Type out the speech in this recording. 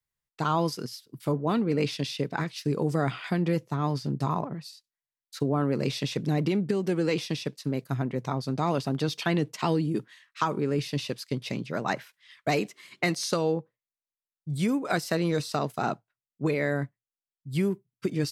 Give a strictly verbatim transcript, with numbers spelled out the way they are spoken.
thousands for one relationship, actually over a hundred thousand dollars to one relationship. Now, I didn't build a relationship to make a hundred thousand dollars. I'm just trying to tell you how relationships can change your life, right? And so you are setting yourself up where you put your